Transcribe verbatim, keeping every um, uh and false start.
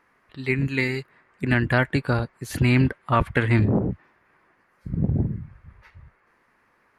Lindley in Antarctica is named after him.